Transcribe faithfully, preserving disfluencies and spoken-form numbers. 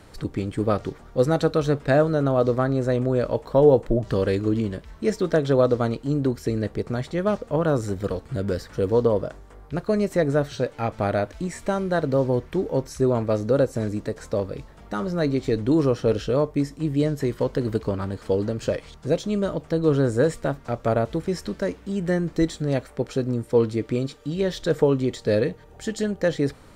stu pięciu watów. Oznacza to, że pełne naładowanie zajmuje około półtorej godziny. Jest tu także ładowanie indukcyjne piętnaście watów oraz zwrotne bezprzewodowe. Na koniec jak zawsze aparat i standardowo tu odsyłam Was do recenzji tekstowej. Tam znajdziecie dużo szerszy opis i więcej fotek wykonanych Foldem sześć. Zacznijmy od tego, że zestaw aparatów jest tutaj identyczny jak w poprzednim Foldzie pięć i jeszcze Foldzie cztery, przy czym też jest